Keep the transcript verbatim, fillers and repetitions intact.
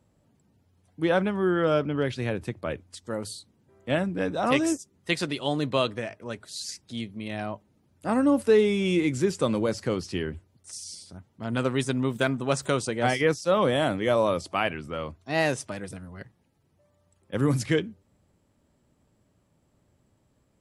We I've never uh, I've never actually had a tick bite. It's gross. Yeah, I don't ticks, think... ticks are the only bug that like skeeved me out. I don't know if they exist on the West Coast here. It's another reason to move down to the West Coast, I guess. I guess so. Yeah, they got a lot of spiders though. Eh, the spiders everywhere. Everyone's good.